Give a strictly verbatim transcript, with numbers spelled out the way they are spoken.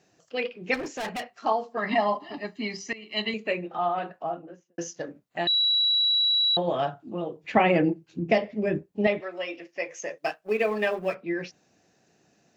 Give us a call for help if you see anything odd on the system, and we'll, uh, we'll try and get with Neighborly to fix it, but we don't know what you're